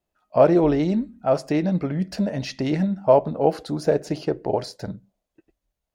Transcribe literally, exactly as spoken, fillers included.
Areolen, aus denen Blüten entstehen, haben oft zusätzliche Borsten.